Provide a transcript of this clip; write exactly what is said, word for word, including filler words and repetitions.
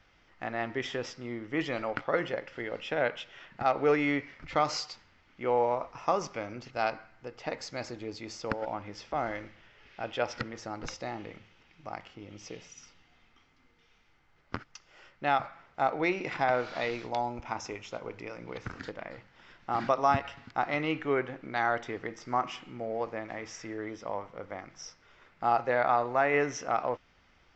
an ambitious new vision or project for your church? Uh, will you trust your husband that the text messages you saw on his phone are just a misunderstanding, like he insists? Now, uh, we have a long passage that we're dealing with today. Um, but like uh, any good narrative, it's much more than a series of events. Uh, there are layers uh, of